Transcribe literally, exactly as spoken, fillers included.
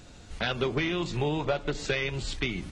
and the wheels move at the same speed.